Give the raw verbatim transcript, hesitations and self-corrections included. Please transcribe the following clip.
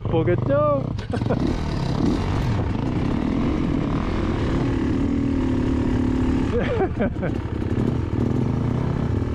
보겠죠?